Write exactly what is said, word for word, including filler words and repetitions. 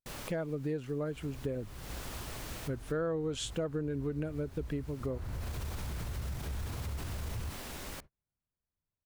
cattle of the Israelites was dead. But Pharaoh was stubborn and would not let the people go.